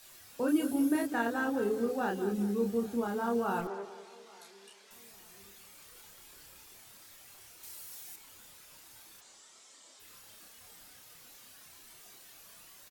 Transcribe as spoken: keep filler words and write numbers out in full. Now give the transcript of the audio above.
Onígun mẹ́ta aláwọ̀ ewé wà lórí róbótó aláwọ̀ aró.